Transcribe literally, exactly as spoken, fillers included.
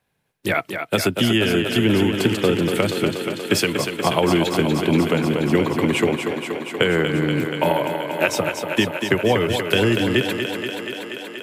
Ja, ja, altså de, altså, de vil nu tiltræde den første december og afløse den, den nuværende Juncker-kommission. Øh, og altså, det beror jo stadig lidt